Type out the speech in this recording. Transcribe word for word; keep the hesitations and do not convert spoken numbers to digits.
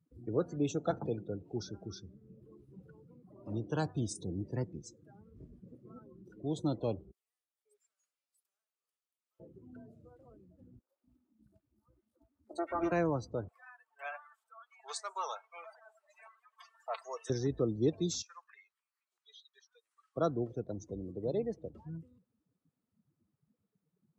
И вот тебе еще коктейль, Толь. Кушай, кушай. Не торопись, Толь, не торопись. Вкусно, Толь. Понравилось, Толь? Вкусно было? Так, вот, держи, Толь, две тысячи рублей. Продукты там что-нибудь. Договорились, Толь?